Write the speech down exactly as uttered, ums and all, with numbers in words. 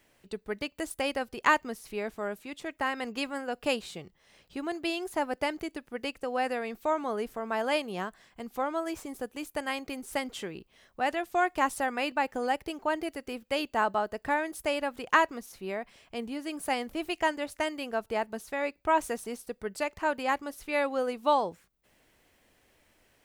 to predict the state of the atmosphere for a future time and given location. Human beings have attempted to predict the weather informally for millennia and formally since at least the nineteenth century. Weather forecasts are made by collecting quantitative data about the current state of the atmosphere and using scientific understanding of the atmospheric processes to project how the atmosphere will evolve.